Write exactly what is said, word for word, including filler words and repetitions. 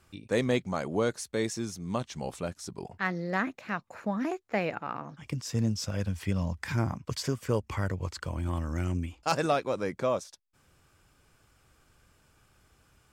They make my workspaces much more flexible. I like how quiet they are. I can sit inside and feel all calm, but still feel part of what's going on around me. I like what they cost.